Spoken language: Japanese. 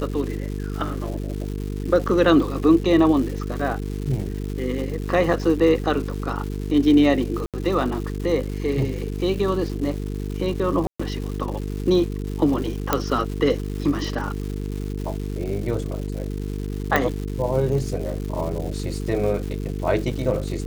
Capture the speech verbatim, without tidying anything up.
た通りで、あのバックグラウンドが文系なもんですから、うん、えー、開発であるとかエンジニアリングではなくて、えー、営業ですね、営業の方の仕事に主に携わっていました。あ、営業職なんですね。はい。あれですね、あのシステム、えっと、アイティー 企業のシス